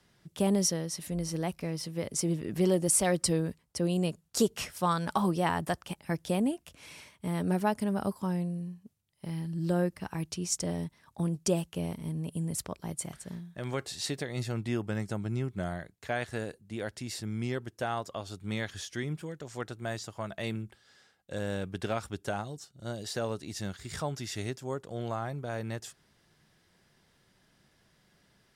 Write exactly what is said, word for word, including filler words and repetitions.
kennen ze, ze vinden ze lekker. Ze, ze willen de serotonine kick van, oh ja, dat herken ik. Uh, maar waar kunnen we ook gewoon uh, leuke artiesten ontdekken en in de spotlight zetten. En wordt, zit er in zo'n deal, ben ik dan benieuwd naar, krijgen die artiesten meer betaald als het meer gestreamd wordt? Of wordt het meestal gewoon één uh, bedrag betaald? Uh, stel dat iets een gigantische hit wordt online bij Netflix.